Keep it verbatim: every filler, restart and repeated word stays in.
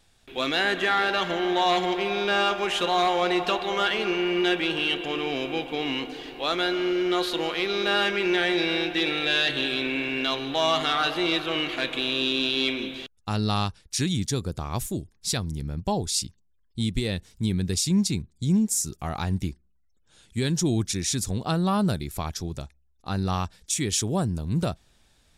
وما جعله الله إلا بشرى ولتطمئن به قلوبكم وما النصر إلا من عند الله إن الله عزيز حكيم。安拉只以这个答复向你们报喜，以便你们的心境因此而安定。援助只是从安拉那里发出的，安拉却是万能的，